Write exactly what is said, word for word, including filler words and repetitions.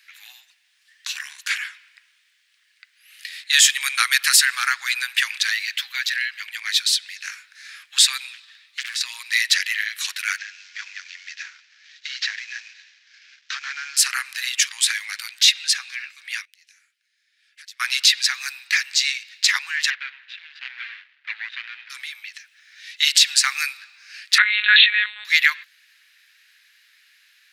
걸어가라. 예수님은 남의 탓을 말하고 있는 병자에게 두 가지를 명령하셨습니다. 우선 일어서 내 자리를 거두라는 명령입니다. 이 자리는 가난한 사람들이 주로 사용하던 침상을 의미합니다. 하지만 이 침상은 단지 잠을 자던 침상을 넘어서는 의미입니다. 이 침상은 자기 자신의 무기력,